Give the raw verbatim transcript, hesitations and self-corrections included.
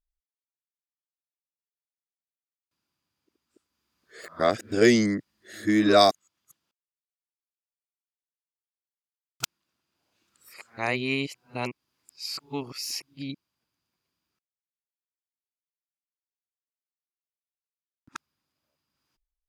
Catherine fut là. Gaëtan Skourski.